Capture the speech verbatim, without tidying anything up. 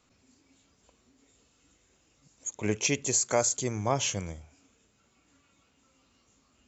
включите сказки машины